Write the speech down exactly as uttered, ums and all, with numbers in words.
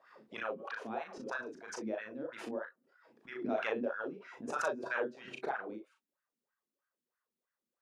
you know, defined. Sometimes it's good to get in there before we uh, get in there early, and sometimes it's better to just kind of wait